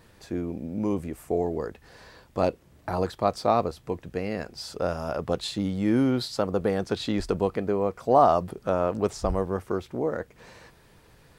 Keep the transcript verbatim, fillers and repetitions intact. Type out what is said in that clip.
to move you forward. But Alex Patsabas booked bands, uh, but she used some of the bands that she used to book into a club uh, with some of her first work.